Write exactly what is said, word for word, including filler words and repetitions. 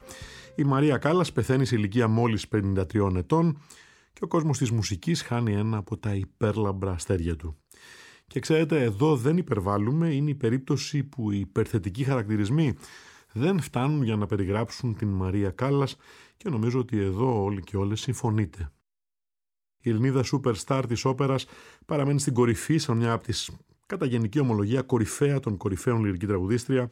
Η Μαρία Κάλλας πεθαίνει σε ηλικία μόλις πενήντα τριών ετών και ο κόσμος της μουσικής χάνει ένα από τα υπέρλαμπρα αστέρια του. Και ξέρετε, εδώ δεν υπερβάλλουμε, είναι η περίπτωση που οι υπερθετικοί χαρακτηρισμοί δεν φτάνουν για να περιγράψουν την Μαρία Κάλλας και νομίζω ότι εδώ όλοι και όλες συμφωνείτε. Η Ελληνίδα σούπερ στάρ της όπερας παραμένει στην κορυφή σαν μια από τις, κατά γενική ομολογία, κορυφαία των κορυφαίων λυρική τραγουδίστρια